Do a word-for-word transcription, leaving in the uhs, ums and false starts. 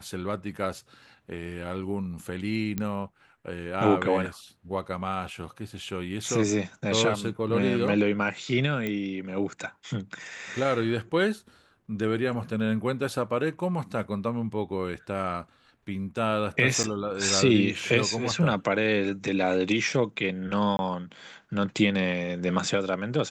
selváticas, eh, algún felino, eh, Uh, qué bueno. aves, guacamayos, qué sé yo, y Sí, eso, sí, todo ya ese me, me colorido. lo imagino y me gusta. Claro, y después deberíamos tener en cuenta esa pared. ¿Cómo está? Contame un poco. ¿Está pintada? ¿Está solo Es, la- de sí, ladrillo? es, ¿Cómo es una está? pared de ladrillo que no, no tiene demasiado tratamiento.